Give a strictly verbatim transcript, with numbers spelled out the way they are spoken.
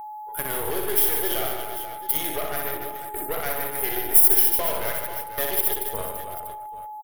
Eine römische Villa, die über einem, über einem hellenistischen Bauwerk errichtet worden war.